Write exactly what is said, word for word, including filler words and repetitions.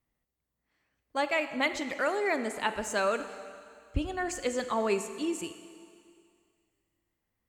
Like I mentioned earlier in this episode, being a nurse isn't always easy.